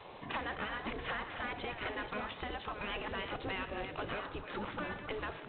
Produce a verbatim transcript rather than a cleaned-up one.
kann das relativ zeitig in der Vorstelle vom Mehr geleitet werden und auch die Zufahrt in das